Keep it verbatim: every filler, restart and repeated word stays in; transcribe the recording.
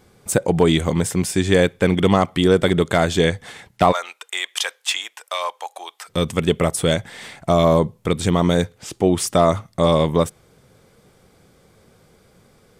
obojího. Myslím si, že ten, kdo má píly, tak dokáže talent i předčít, pokud tvrdě pracuje, protože máme spousta vlastně